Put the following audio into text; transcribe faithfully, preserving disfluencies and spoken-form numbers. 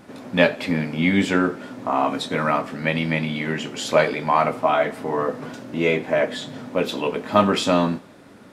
Neptune user. Um, it's been around for many, many years. It was slightly modified for the Apex, but it's a little bit cumbersome.